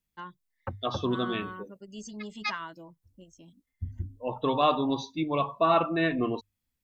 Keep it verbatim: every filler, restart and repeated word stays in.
ma Assolutamente. proprio di significato. Sì, sì. Ho trovato uno stimolo a farne, nonostante